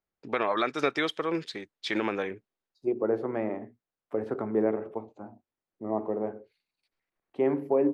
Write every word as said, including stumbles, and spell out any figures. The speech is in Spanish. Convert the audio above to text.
Bueno, hablantes nativos, perdón, sí, chino mandarín. Sí, por eso me, por eso cambié la respuesta. No me acordé. ¿Quién fue el